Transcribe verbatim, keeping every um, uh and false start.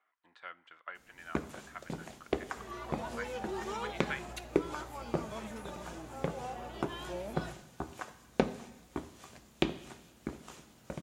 in terms of opening up and having those conditions. What do you think?